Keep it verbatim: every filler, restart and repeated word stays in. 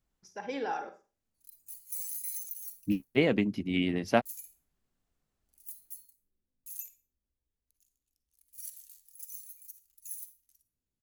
مستحيل اعرف. ليه يا بنتي؟ دي دي سهلة.